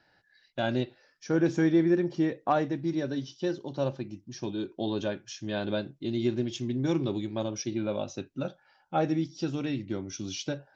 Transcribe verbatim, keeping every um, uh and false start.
Yani şöyle söyleyebilirim ki ayda bir ya da iki kez o tarafa gitmiş oluyor, olacakmışım. Yani ben yeni girdiğim için bilmiyorum da bugün bana bu şekilde bahsettiler. Ayda bir iki kez oraya gidiyormuşuz işte.